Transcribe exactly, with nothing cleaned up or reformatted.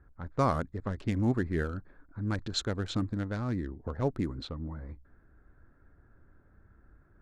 I thought if I came over here, I might discover something of value or help you in some way.